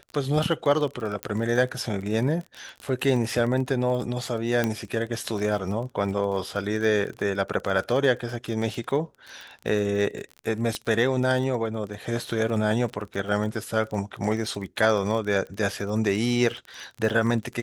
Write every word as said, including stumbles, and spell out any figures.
Pues no recuerdo, pero la primera idea que se me viene fue que inicialmente no, no sabía ni siquiera qué estudiar, ¿no? Cuando salí de, de la preparatoria, que es aquí en México, eh, eh, me esperé un año, bueno, dejé de estudiar un año porque realmente estaba como que muy desubicado, ¿no? De, de hacia dónde ir, de realmente qué